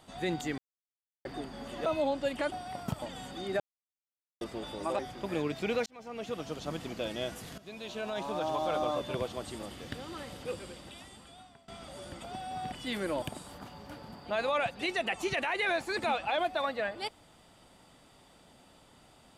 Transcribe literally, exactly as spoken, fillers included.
全チーム。いやもう本当にかっいいだ。そうそうそう。特に俺鶴ヶ島さんの人とちょっと喋ってみたいね。全然知らない人たちばっかりだからさ、鶴ヶ島チームなんて。チームの。なるほど。ちいちゃんだ、ちいちゃん大丈夫。鈴鹿謝った方がいいんじゃない？ね